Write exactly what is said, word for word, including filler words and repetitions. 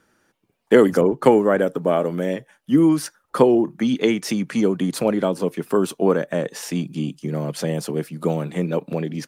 There we go. Code right at the bottom, man. Use code B A T P O D, twenty dollars off your first order at SeatGeek. You know what I'm saying? So if you go and hit up one of these